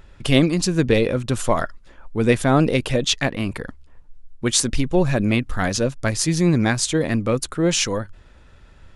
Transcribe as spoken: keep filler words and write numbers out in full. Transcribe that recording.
They came into the bay of Dhofar, where they found a ketch at anchor, which the people had made prize of by seizing the master and boat's crew ashore